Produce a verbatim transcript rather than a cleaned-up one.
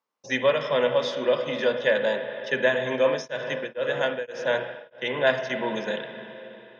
دیوار خانه‌ها سوراخ ایجاد کردند که در هنگام سختی به داد هم برسند که این قحطی بگذرد.